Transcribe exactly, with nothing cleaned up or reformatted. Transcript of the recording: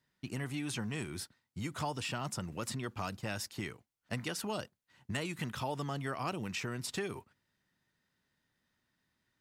The interviews or news, you call the shots on what's in your podcast queue. And guess what? Now you can call them on your auto insurance too.